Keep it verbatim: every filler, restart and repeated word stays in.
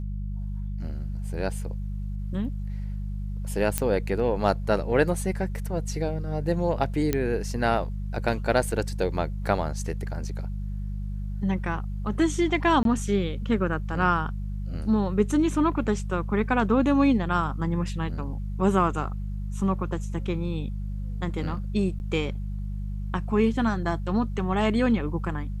うん、そりゃそう。んそりゃそうやけど、まあ、ただ俺の性格とは違うな。でもアピールしなあかんから、それはちょっとまあ我慢してって感じか。なんか私がもし敬語だったら、うん、もう別にその子たちとこれからどうでもいいなら何もしないと思う、うん、わざわざその子たちだけになんていうの、うん、いいって、あこういう人なんだって思ってもらえるようには動かない。